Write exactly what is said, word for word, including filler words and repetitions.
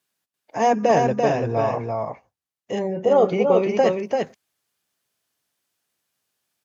È bella, è bella, è bella. Eh, però Eh, ti dico la però ti dico verità, la è verità, è